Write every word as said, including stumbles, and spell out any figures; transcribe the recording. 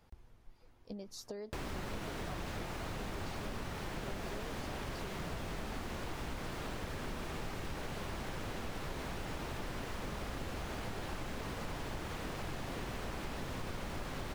In its third term, the